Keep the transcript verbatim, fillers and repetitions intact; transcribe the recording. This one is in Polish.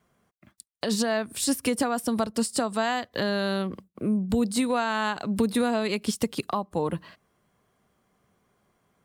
że wszystkie ciała są wartościowe, yy, budziła, budziła jakiś taki opór.